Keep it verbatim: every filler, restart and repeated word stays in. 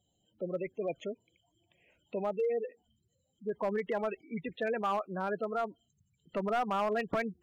তোমরা দেখতে পাচ্ছ। তোমাদের যে কমিউনিটি আমার ইউটিউব চ্যানেলে না হলে তোমরা তোমরা মা অনলাইন পয়েন্ট